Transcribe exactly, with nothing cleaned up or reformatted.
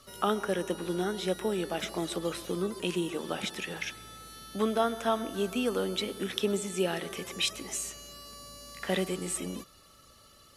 Ankara'da bulunan Japonya Başkonsolosluğu'nun eliyle ulaştırıyor. Bundan tam yedi yıl önce ülkemizi ziyaret etmiştiniz. Karadeniz'in